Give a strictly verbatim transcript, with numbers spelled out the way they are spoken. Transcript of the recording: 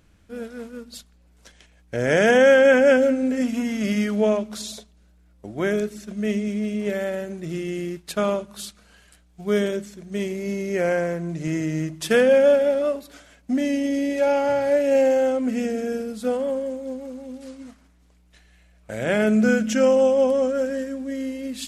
And he walks with me, and he talks with me, and he tells me I am his own. And the joy we